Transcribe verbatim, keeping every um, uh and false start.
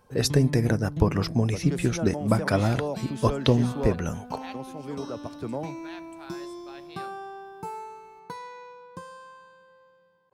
Está integrada por los municipios de Bacalar y Othón-P-Blanco.